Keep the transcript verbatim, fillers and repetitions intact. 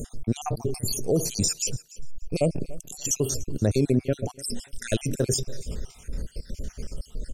να ακούσεις όχι ίσως, ναι, ίσως να είναι μια από τις καλύτερες